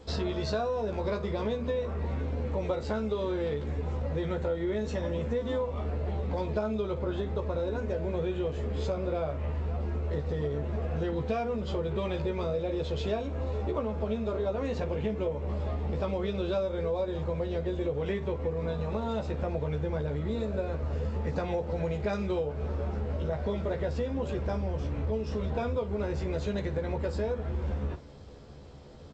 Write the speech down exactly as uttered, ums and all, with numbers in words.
Civilizada, democráticamente, conversando de, de nuestra vivencia en el Ministerio, contando los proyectos para adelante. Algunos de ellos Sandra este, le gustaron, sobre todo en el tema del área social, y bueno, poniendo arriba la mesa. Por ejemplo, estamos viendo ya de renovar el convenio aquel de los boletos por un año más, estamos con el tema de la vivienda, estamos comunicando las compras que hacemos y estamos consultando algunas designaciones que tenemos que hacer.